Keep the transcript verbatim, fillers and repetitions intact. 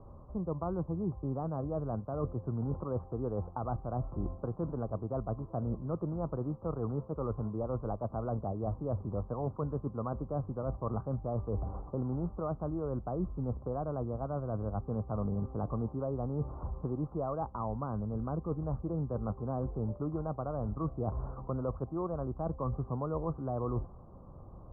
Don Pablo, seguí. Irán había adelantado que su ministro de Exteriores, Abbas Araghchi, presente en la capital pakistaní, no tenía previsto reunirse con los enviados de la Casa Blanca, y así ha sido, según fuentes diplomáticas citadas por la agencia A F P. El ministro ha salido del país sin esperar a la llegada de la delegación estadounidense. La comitiva iraní se dirige ahora a Omán, en el marco de una gira internacional que incluye una parada en Rusia, con el objetivo de analizar con sus homólogos la evolución